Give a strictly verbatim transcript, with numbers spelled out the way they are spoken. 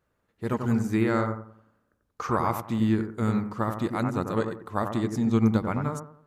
ja doch einen sehr crafty, ähm, crafty Ansatz. Aber crafty jetzt nicht in so, du da wanderst